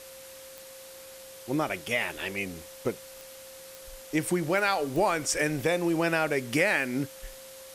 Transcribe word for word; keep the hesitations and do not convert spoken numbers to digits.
Well, not again. I mean, but if we went out once and then we went out again,